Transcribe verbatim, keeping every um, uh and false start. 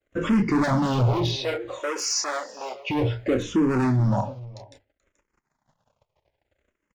Depuis que l'armée russe ressent les Turcs souverainement.